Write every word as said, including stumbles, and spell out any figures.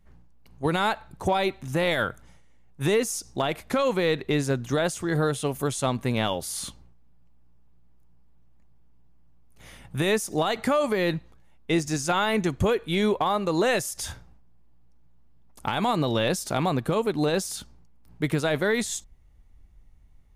We're not quite there. This, like COVID, is a dress rehearsal for something else. This, like COVID, is designed to put you on the list. I'm on the list. I'm on the COVID list because I very... St-